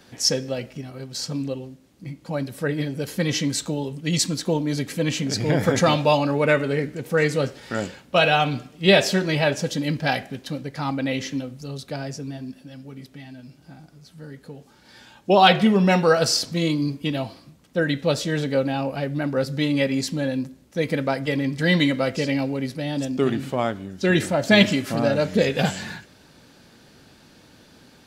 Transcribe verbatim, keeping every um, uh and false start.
It said, like, you know, it was some little, he coined the phrase, you know, the finishing school, the Eastman School of Music finishing school for trombone, or whatever the, the phrase was. Right. But um, yeah, it certainly had such an impact between the combination of those guys and then and then Woody's band, and uh, it's very cool. Well, I do remember us being, you know, thirty plus years ago now. I remember us being at Eastman and thinking about getting, dreaming about getting on Woody's band. And thirty-five and years. thirty-five. Thank you for that update.